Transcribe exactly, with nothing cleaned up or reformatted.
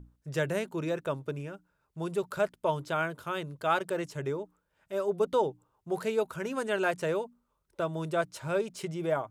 जॾहिं कुरियर कंपनीअ मुंहिंजो ख़त पहुचाइण खां इंकार करे छॾियो ऐं उबतो मूंखे इहो खणी वञण लाइ चयो, त मुंहिंजा छह ई छिॼी विया।